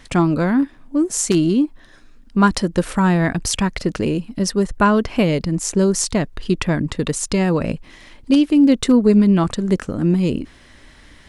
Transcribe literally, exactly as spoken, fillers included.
Stronger? We'll see, muttered the friar abstractedly, as with bowed head and slow step he turned to the stairway, leaving the two women not a little amazed.